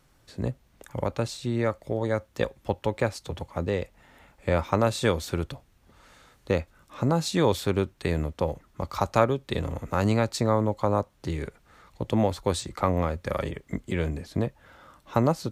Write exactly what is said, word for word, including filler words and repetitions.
ですね。私はこうやってポッドキャストとかで、えー、話をすると。で、話をするっていうのと、まあ、語るっていうのの何が違うのかなっていうことも少し考えてはいる、いるんですね。話すっ